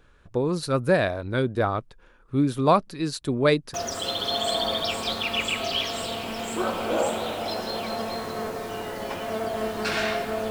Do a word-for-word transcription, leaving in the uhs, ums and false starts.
Those are there, no doubt, whose lot is to wait